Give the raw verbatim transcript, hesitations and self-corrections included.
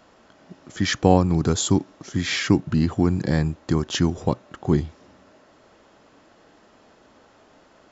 Fishball Noodle Soup, Fish Soup Bee Hoon and Teochew Huat Kueh